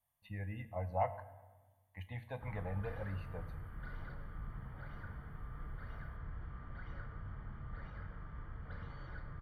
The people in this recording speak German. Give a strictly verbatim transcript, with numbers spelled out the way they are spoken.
Thierry Alsac gestifteten Gelände errichtet.